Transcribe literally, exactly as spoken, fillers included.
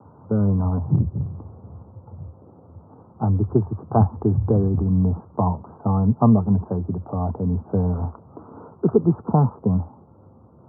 Very nice. And because the capacitor's buried in this box, I'm, I'm not going to take it apart any further. Look at this casting.